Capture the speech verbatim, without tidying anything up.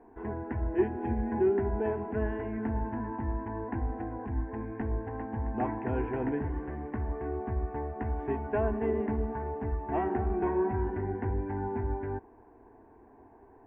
est une merveille, marque à jamais cette année.